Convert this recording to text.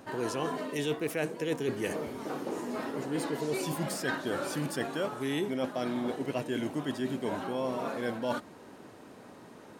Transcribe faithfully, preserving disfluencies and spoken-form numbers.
présent et je peux faire très très bien. Je pense que c'est le seafood secteur. Seafood secteur, oui. Nous n'avons pas un opérateur local qui comme quoi, il est mort.